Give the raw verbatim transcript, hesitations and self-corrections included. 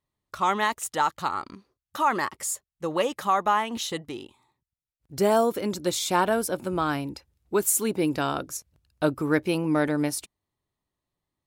CarMax dot com. CarMax, the way car buying should be. Delve into the shadows of the mind with Sleeping Dogs, a gripping murder mystery.